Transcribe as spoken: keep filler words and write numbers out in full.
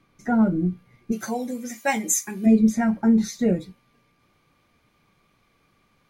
garden, he crawled over the fence and made himself understood.